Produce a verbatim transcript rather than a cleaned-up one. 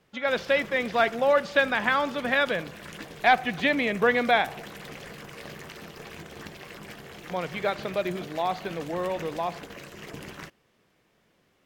You got to say things like, Lord, send the hounds of heaven after Jimmy and bring him back. Come on, if you got somebody who's lost in the world or lost